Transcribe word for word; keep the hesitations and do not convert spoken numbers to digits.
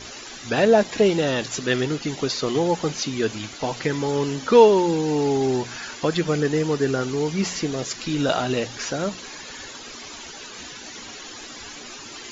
Bella trainers, benvenuti in questo nuovo consiglio di Pokémon Go! Oggi parleremo della nuovissima skill Alexa